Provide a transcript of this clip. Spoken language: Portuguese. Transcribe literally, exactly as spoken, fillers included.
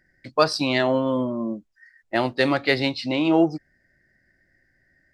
Tipo assim, é um, é um tema que a gente nem ouve